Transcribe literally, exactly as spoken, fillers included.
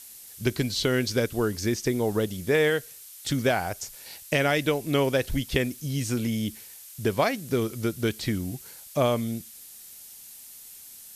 the concerns that were existing already there to that. And I don't know that we can easily divide the, the, the two. Um,